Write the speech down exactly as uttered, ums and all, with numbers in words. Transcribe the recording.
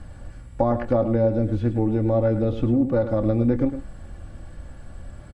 पाठ कर लिया जां किसी कोल जे महाराज दा स्वरूप है कर लेंदे। लेकिन